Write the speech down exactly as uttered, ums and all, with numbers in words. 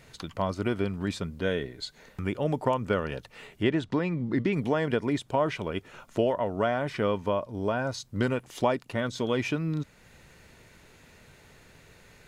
tested positive in recent days. The Omicron variant, it is being blamed at least partially for a rash of uh, last-minute flight cancellations.